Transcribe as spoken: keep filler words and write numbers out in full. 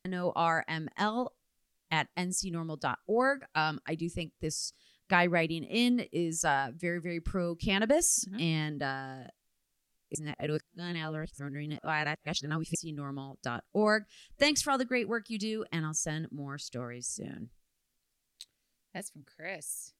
N O R M L at N C normal dot org. Um, I do think this guy writing in is uh, very, very pro-cannabis, mm-hmm. and uh, N C normal dot org. Thanks for all the great work you do, and I'll send more stories soon. That's from Chris.